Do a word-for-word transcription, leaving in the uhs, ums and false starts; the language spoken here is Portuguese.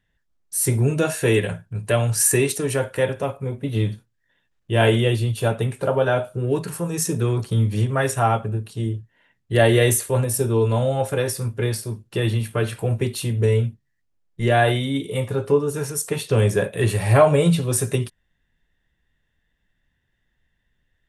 Segunda-feira. Então, sexta eu já quero estar com o meu pedido. E aí a gente já tem que trabalhar com outro fornecedor que envie mais rápido, que e aí esse fornecedor não oferece um preço que a gente pode competir bem. E aí entra todas essas questões. É, é, realmente você tem que